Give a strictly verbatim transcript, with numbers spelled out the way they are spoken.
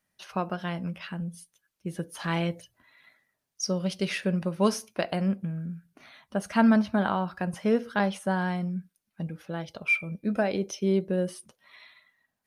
vorbereiten kannst, diese Zeit so richtig schön bewusst beenden. Das kann manchmal auch ganz hilfreich sein, wenn du vielleicht auch schon über E T bist,